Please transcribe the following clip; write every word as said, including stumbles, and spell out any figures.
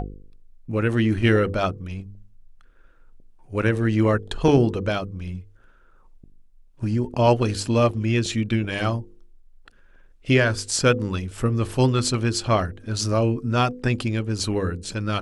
Whatever you hear about me, whatever you are told about me, will you always love me as you do now?" He asked suddenly from the fullness of his heart, as though not thinking of his words and not